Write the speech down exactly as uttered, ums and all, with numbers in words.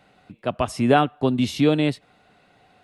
capacidad, condiciones